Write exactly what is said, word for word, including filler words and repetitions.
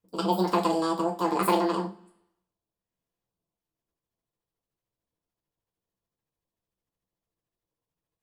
الأحداث دي مرتبطة بالتوتة وبالآثار اللي قلنا الأول.